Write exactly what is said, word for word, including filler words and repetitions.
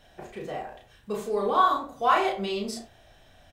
after that. Before long, quiet means